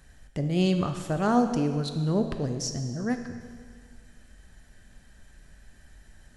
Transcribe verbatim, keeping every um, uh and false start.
The name of Ferralti was no place in the record.